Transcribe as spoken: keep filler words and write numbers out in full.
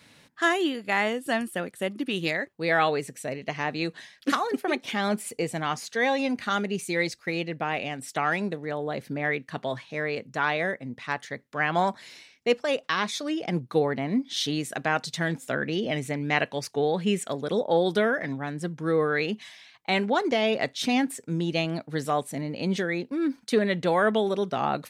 Hi, you guys. I'm so excited to be here. We are always excited to have you. Colin from Accounts is an Australian comedy series created by and starring the real-life married couple Harriet Dyer and Patrick Bramall. They play Ashley and Gordon. She's about to turn thirty and is in medical school. He's a little older and runs a brewery. And one day, a chance meeting results in an injury mm, to an adorable little dog